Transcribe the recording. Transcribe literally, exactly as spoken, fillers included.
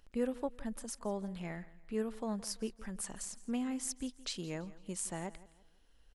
"Beautiful Princess Goldenhair, beautiful and sweet princess, may I speak to you?" he said.